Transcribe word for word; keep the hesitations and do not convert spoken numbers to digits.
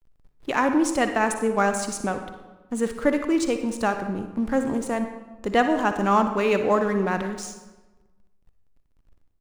He eyed me steadfastly whilst he smoked, as if critically taking stock of me, and presently said, "The devil hath an odd way of ordering matters."